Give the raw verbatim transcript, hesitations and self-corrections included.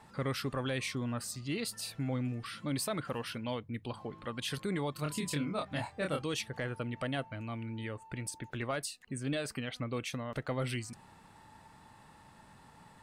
Хороший управляющий у нас есть, мой муж. Ну, не самый хороший, но неплохой. Правда, черты у него отвратительные. Но э, это дочь какая-то там непонятная, нам на нее, в принципе, плевать. Извиняюсь, конечно, дочь, но такова жизнь.